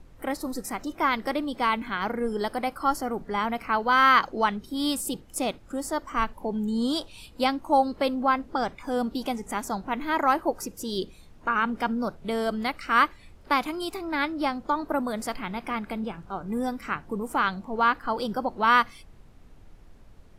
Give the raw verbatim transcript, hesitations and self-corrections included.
กระทรวงศึกษาธิการก็ได้มีการหารือแล้วก็ได้ข้อสรุปแล้วนะคะว่าวันที่สิบเจ็ดพฤษภาคมนี้ยังคงเป็นวันเปิดเทอมปีการศึกษาสองพันห้าร้อยหกสิบสี่ตามกำหนดเดิมนะคะแต่ทั้งนี้ทั้งนั้นยังต้องประเมินสถานการณ์กันอย่างต่อเนื่องค่ะคุณผู้ฟังเพราะว่าเขาเองก็บอกว่า